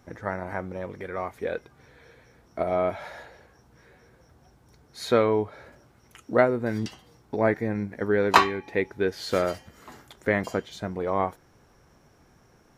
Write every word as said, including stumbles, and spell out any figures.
I try and I haven't been able to get it off yet. Uh, so, rather than, like in every other video, take this uh, fan clutch assembly off,